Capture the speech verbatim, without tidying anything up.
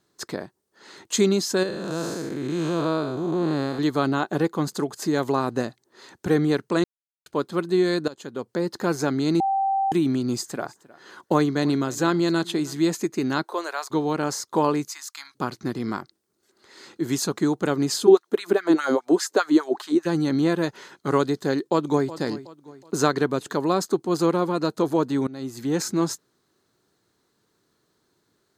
Čini se ljivana rekonstrukcija vlade. Premijer Plenković potvrdio je da će do petka zamijeniti tri ministra. O imenima zamjena će izvijestiti nakon razgovora s koalicijskim partnerima. Visoki upravni sud privremeno je obustavio ukidanje mjere roditelj-odgojitelj. Zagrebačka vlast upozorava da to vodi u neizvjesnost